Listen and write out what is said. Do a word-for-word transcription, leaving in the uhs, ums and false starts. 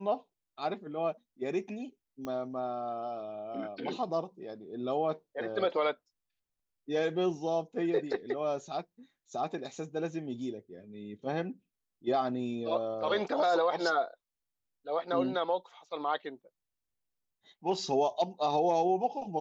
عارف اللي هو يا ريتني ما ما ما حضرت، يعني اللي هو يا ريت ما اتولدت. يعني بالظبط هي دي اللي هو ساعات ساعات الاحساس ده لازم يجي لك، يعني فاهم يعني. طب طب انت بقى لو أبسط. احنا لو احنا قلنا موقف حصل معاك انت. بص هو أب... هو هو موقف